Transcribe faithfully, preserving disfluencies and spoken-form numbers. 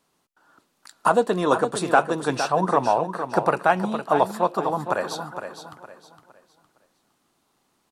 Ha de tenir la capacitat d'enganxar un remolc que pertanyi a la flota de l'empresa.